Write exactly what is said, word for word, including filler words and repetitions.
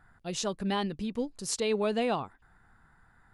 I shall command the people to stay where they are.